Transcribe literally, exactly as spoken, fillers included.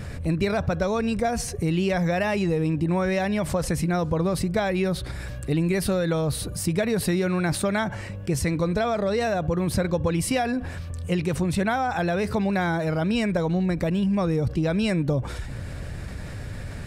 En tierras patagónicas, Elías Garay, de veintinueve años, fue asesinado por dos sicarios. El ingreso de los sicarios se dio en una zona que se encontraba rodeada por un cerco policial, el que funcionaba a la vez como una herramienta, como un mecanismo de hostigamiento.